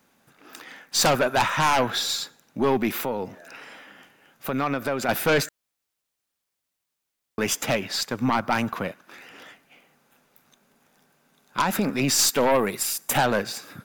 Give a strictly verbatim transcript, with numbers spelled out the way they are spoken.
so that the house will be full. For none of those I first this taste of my banquet. I think these stories tell us